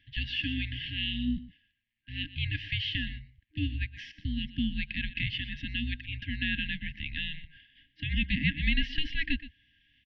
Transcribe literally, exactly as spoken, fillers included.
just showing how uh, inefficient public school and public education is, and now with internet and everything. And so I'm happy. I mean, it's just like a